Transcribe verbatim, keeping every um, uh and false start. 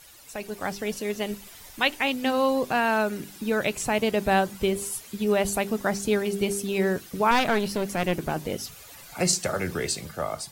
cyclocross racers. And Mike, I know um, you're excited about this U S Cyclocross Series this year. Why are you so excited about this? I started racing cross